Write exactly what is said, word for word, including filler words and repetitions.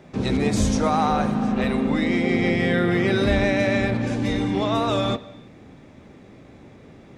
In this dry and weary land, you are